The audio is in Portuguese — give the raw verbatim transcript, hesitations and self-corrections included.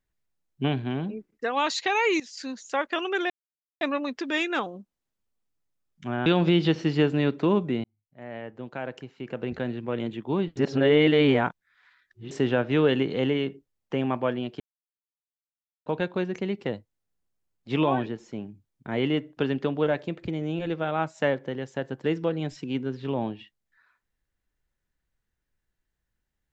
Uhum. Então acho que era isso, só que eu não me lembro muito bem não. É. Vi um vídeo esses dias no YouTube, é, de um cara que fica brincando de bolinha de gude. Isso daí ele é. Você já viu? Ele, ele tem uma bolinha que qualquer coisa que ele quer. De longe, Olha, assim. Aí ele, por exemplo, tem um buraquinho pequenininho, ele vai lá, acerta. Ele acerta três bolinhas seguidas de longe.